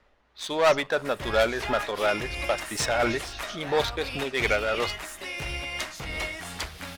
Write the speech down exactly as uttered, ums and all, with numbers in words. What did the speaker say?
Su hábitat natural es matorrales, pastizales y bosques muy degradados.